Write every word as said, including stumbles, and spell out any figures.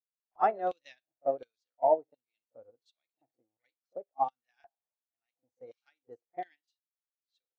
I know that photos are always going to be in photos, so I can actually right-click on that, and I can say hide this parent. So